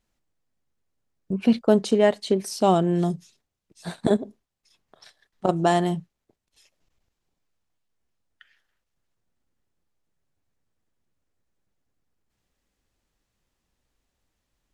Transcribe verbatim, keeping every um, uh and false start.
Per conciliarci il sonno. Va bene.